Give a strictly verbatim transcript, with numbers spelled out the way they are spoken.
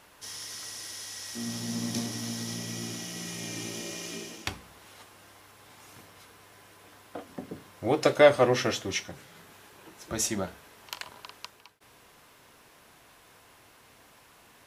Вот такая хорошая штучка. Спасибо.